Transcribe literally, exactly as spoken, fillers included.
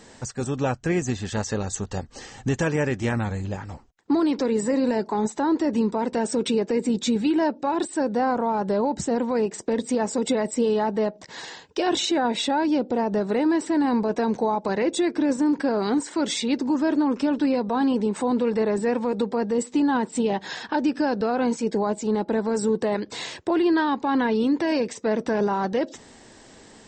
a scăzut la treizeci și șase la sută. Detalii are Diana Răileanu. Monitorizările constante din partea societății civile par să dea roade, observă experții Asociației Adept. Chiar și așa, e prea devreme să ne îmbătăm cu apă rece, crezând că, în sfârșit, guvernul cheltuie banii din fondul de rezervă după destinație, adică doar în situații neprevăzute. Polina Panainte, expertă la Adept,